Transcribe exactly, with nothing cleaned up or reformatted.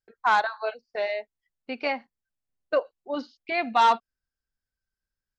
अठारह वर्ष है, ठीक है, तो उसके बाप